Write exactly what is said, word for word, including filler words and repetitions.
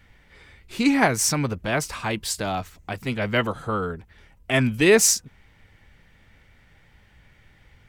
He has some of the best hype stuff I think I've ever heard. And this